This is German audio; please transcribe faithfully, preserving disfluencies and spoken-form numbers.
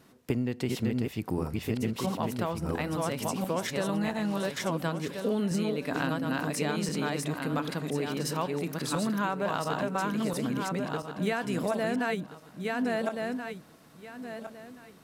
Binde dich mit der Figur. Sie kommen auf tausendeinundsechzig Vorstellungen und dann die unselige Anna, als die erste Reise durchgemacht habe, wo ich das Hauptlied gesungen habe, aber alle waren muss man nicht mit. Ja, die Rolle, ja, die Rolle,